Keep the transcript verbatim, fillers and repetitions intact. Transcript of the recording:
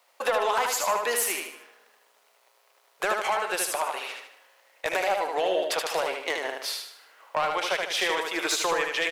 Their lives are busy. They're part of this body, and they have a role to play in it. Or I wish I could share with you the story of Jacob.